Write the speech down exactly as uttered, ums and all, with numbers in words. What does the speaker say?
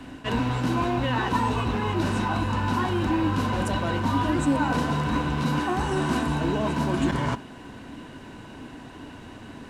What's up, buddy? I love Portugal.